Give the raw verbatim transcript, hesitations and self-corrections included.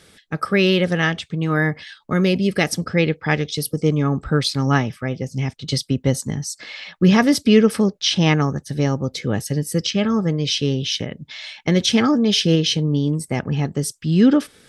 a creative, an entrepreneur, or maybe you've got some creative projects just within your own personal life, right? It doesn't have to just be business. We have this beautiful channel that's available to us, and it's the channel of initiation. And the channel of initiation means that we have this beautiful